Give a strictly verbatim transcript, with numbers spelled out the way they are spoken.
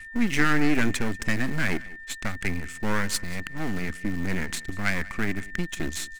We journeyed until ten at night, stopping at Flores Head only a few minutes to buy a crate of peaches.